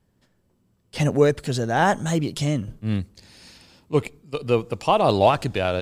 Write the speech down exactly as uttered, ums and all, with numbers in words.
Can it work because of that? Maybe it can. Mm. Look, the, the the part I like about